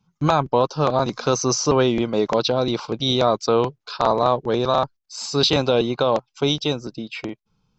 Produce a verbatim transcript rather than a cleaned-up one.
曼伯特阿里克斯是位于美国加利福尼亚州卡拉韦拉斯县的一个非建制地区。